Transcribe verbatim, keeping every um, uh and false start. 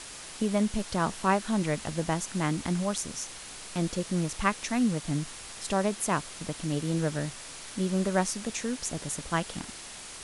He then picked out five hundred of the best men and horses, and taking his pack train with him, started south for the Canadian River, leaving the rest of the troops at the supply camp.